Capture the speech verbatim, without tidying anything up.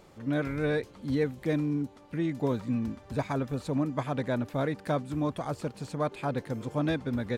ግነር የቭገን ፕሪጎዚን ዝሓለፈ ሰሞን ብሓደጋ ነፋሪት ካብ ዝሞቱ ዓሰርተ ሰባት ሓደ ከም ዝኾነ ብመገ